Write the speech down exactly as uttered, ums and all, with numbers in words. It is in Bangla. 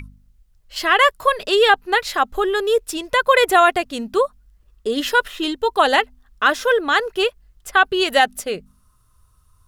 সারাক্ষণ এই আপনার সাফল্য নিয়ে চিন্তা করে যাওয়াটা কিন্তু এইসব শিল্পকলার আসল মানকে ছাপিয়ে যাচ্ছে।